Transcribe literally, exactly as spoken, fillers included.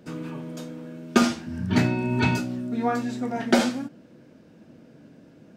You want to just go back and do that?